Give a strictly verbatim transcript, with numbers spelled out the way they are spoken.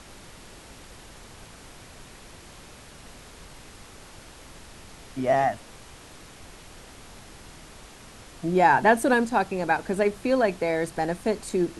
Yes. Yeah, that's what I'm talking about because I feel like there's benefit to